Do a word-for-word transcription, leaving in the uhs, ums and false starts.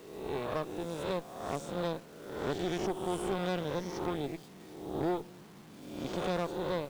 Akdeniz'de aslında belli birçok pozisyonlarda üç gol yedik. Bu iki taraflı da